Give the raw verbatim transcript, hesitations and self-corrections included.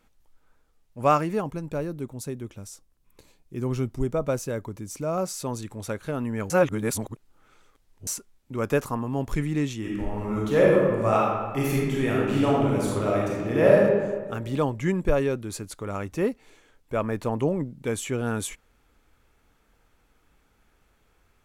On va arriver en pleine période de conseil de classe. Et donc je ne pouvais pas passer à côté de cela sans y consacrer un numéro. Ça doit être un moment privilégié pendant lequel on va effectuer un bilan de la scolarité de l'élève, un bilan d'une période de cette scolarité, permettant donc d'assurer un suivi.